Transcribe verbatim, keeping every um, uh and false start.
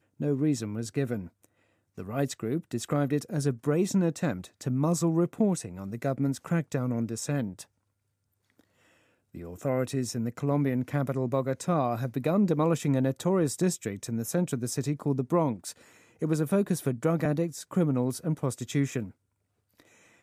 No reason was given. The rights group described it as a brazen attempt to muzzle reporting on the government's crackdown on dissent. The authorities in the Colombian capital Bogotá have begun demolishing a notorious district in the centre of the city called the Bronx. It was a focus for drug addicts, criminals and prostitution.